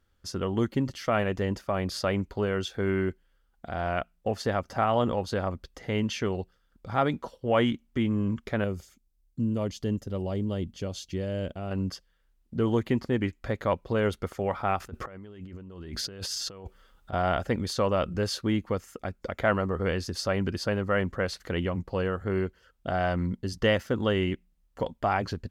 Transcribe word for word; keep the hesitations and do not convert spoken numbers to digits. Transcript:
So they're looking to try and identify and sign players who uh, obviously have talent, obviously have a potential, but haven't quite been kind of nudged into the limelight just yet. And they're looking to maybe pick up players before half the Premier League even know they exist. So uh, I think we saw that this week with, I, I can't remember who it is they signed, but they signed a very impressive kind of young player who um, is definitely got bags of